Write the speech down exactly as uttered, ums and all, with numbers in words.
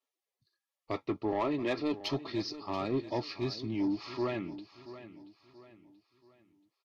But the boy never took his eye off his new friend.